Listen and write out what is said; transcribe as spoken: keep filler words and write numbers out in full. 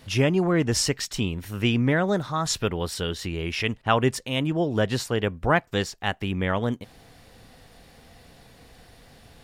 January the sixteenth, the Maryland Hospital Association held its annual legislative breakfast at the Maryland